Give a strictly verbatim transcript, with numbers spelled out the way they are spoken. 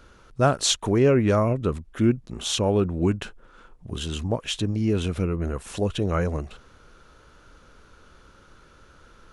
That square yard of good and solid wood was as much to me as if it had been a floating island.